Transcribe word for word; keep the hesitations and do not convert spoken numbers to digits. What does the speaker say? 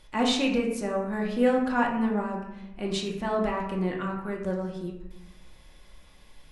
As she did so, her heel caught in the rug, and she fell back in an awkward little heap.